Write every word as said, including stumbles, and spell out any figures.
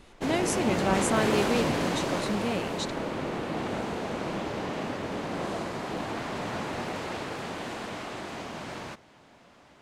No sooner did I sign the agreement than she got engaged.